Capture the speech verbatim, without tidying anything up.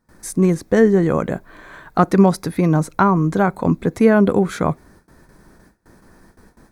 Nils Beyer gör det, att det måste finnas andra kompletterande orsaker